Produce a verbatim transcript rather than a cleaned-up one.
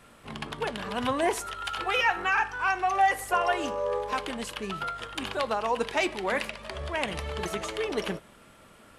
We're not on the list. We are not on the list, Sully! How can this be? We filled out all the paperwork. Granted, it was extremely com